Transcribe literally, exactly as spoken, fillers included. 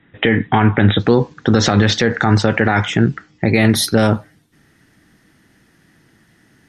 on principle to the suggested concerted action against the